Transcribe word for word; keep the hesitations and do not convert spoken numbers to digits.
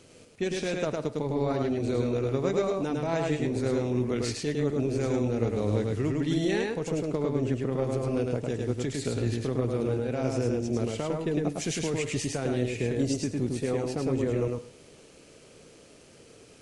Pierwszy etap to powołanie Muzeum Narodowego na bazie Muzeum Lubelskiego, Muzeum Narodowego w Lublinie. Początkowo będzie prowadzone, tak jak dotychczas jest prowadzone, razem z marszałkiem, a w przyszłości stanie się instytucją samodzielną.